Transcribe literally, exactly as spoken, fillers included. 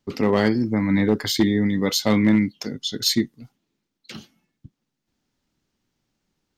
el treball de manera que sigui universalment accessible.